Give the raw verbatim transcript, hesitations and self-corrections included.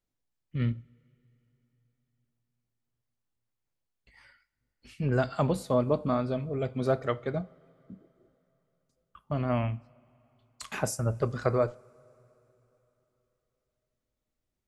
مم. لا بص، هو البطنة زي ما بقول لك مذاكرة وكده. وأنا حاسس إن الطب خد وقت.